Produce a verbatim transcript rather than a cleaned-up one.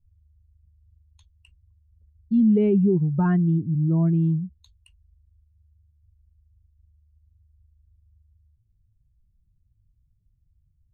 Ilẹ̀ Yorùbá ni Ìlọrin.